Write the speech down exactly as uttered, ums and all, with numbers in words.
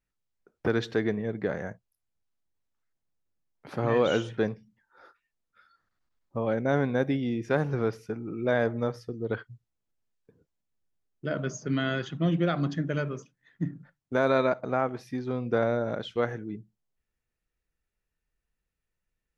تير شتيجن يرجع يعني. فهو ماشي. اسباني. هو أي نعم النادي سهل بس اللاعب نفسه اللي رخم. لا بس ما شفناهوش بيلعب ماتشين ثلاثة أصلا. لا لا لا، لعب السيزون ده شوية حلوين.